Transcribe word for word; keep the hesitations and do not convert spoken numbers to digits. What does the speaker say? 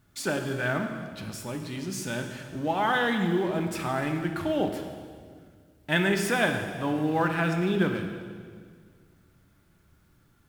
said to them, just like Jesus said, "Why are you untying the colt?" And they said, "The Lord has need of it."